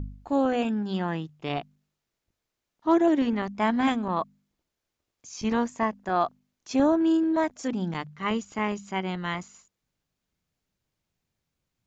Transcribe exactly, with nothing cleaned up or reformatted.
公園において、ホロルの卵、城里、町民祭りが開催されます。